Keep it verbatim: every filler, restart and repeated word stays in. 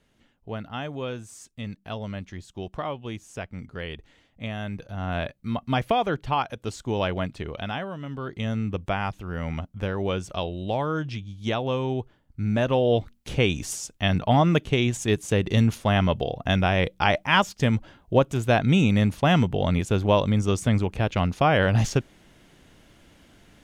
when I was in elementary school, probably second grade, and uh, m- my father taught at the school I went to, and I remember in the bathroom there was a large yellow metal case, and on the case it said inflammable, and I, I asked him, what does that mean, inflammable? And he says, well, it means those things will catch on fire. And I said,